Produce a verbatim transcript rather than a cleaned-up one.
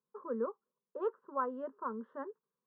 হলো x Y এর function